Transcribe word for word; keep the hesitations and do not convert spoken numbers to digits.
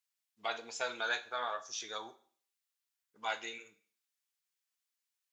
بعد مثلا الملاك طبعا ما يعرفوش يجاوبوا. وبعدين